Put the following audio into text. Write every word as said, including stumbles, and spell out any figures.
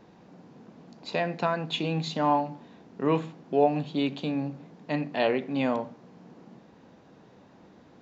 SAM Tan Chin Siong Ruth Wong Hie King and Eric Neo